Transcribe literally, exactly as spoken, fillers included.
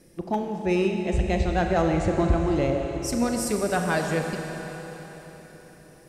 Como vem essa questão da violência contra a mulher? Simone Silva, da Rádio F.